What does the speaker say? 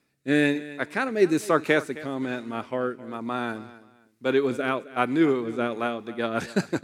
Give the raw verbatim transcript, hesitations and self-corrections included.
And I kind of made this sarcastic comment in my heart and my mind, but it was out. I knew it was out loud to God.